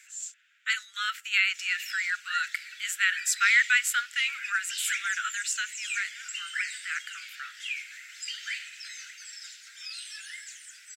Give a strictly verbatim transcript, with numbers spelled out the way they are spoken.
I love the idea for your book. Is that inspired by something, or is it similar to other stuff you've written, or where did that come from?